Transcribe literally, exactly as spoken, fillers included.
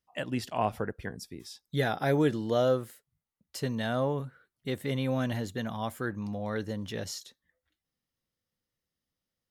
at least offered appearance fees. Yeah, I would love to know if anyone has been offered more than just